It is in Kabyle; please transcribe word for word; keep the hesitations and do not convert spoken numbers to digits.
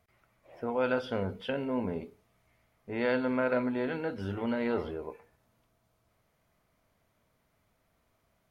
Tuɣal-asen d tannumi, yal mi ara mlilen ad d-zlun ayaziḍ.